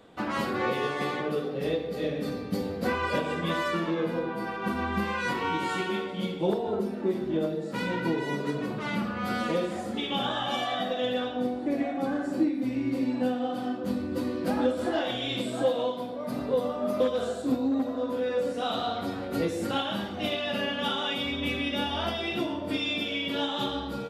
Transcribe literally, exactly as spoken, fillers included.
Que ya es mi amor, es mi madre, la mujer más divina. Dios la hizo con toda su nobleza, es tan tierna y mi vida ilumina.